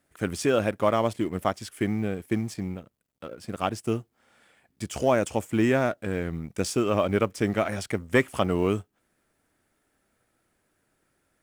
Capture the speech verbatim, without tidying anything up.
kvalificeret at have et godt arbejdsliv, men faktisk finde, finde sin, sin rette sted. Det tror jeg, jeg tror flere, øh, der sidder og netop tænker, at jeg skal væk fra noget.